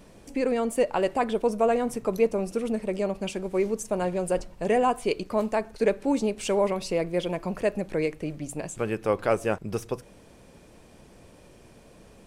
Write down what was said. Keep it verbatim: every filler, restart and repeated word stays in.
Inspirujący, ale także pozwalający kobietom z różnych regionów naszego województwa nawiązać relacje i kontakt, które później przełożą się, jak wierzę, na konkretne projekty i biznes. Będzie to okazja do spotkania